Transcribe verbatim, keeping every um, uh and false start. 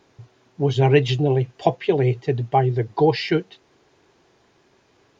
Was originally populated by the Goshute.